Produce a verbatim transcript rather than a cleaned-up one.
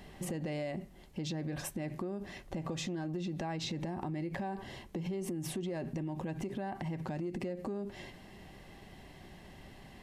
Sedeye hêja birxistine ku tekoşîna dijî Daişê de Amerîka bi Hêzên Sûriya Demokratîk re hevkariyê dike ku